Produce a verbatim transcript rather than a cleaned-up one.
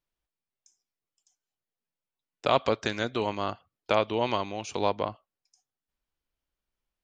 Tā pati nedomā, tā domā mūsu labā.